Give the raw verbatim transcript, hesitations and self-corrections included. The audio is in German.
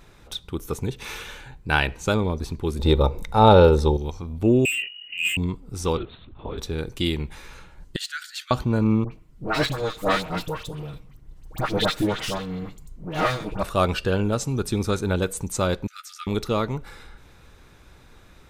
tut's das nicht. Nein, seien wir mal ein bisschen positiver. Also, wo soll es heute gehen? Ich dachte, ich mache einen Fragen-Antwort-Runde. Ich habe mir dafür schon ja, ein paar Fragen stellen lassen, beziehungsweise in der letzten Zeit zusammengetragen.